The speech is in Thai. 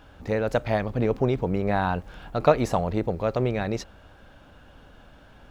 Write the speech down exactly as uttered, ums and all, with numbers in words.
เทสเราจะแพงเพราะพอดีว่าพรุ่งนี้ผมมีงานแล้วก็อีกสองอาทิตย์ผมก็ต้องมีงานนี่